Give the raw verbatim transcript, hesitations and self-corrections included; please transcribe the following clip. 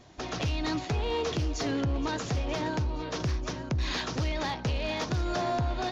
And I'm thinking to myself, will I ever love